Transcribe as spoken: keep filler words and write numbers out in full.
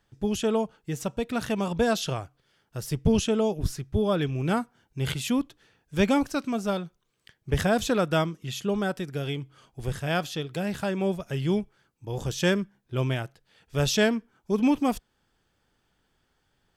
הסיפור שלו יספק לכם הרבה השראה. הסיפור שלו הוא סיפור על אמונה, נחישות וגם קצת מזל. בחייו של אדם יש לא מעט אתגרים, ובחייו של גיא חיימוב היו, ברוך השם, לא מעט. והשם הוא דמות מפתיעה.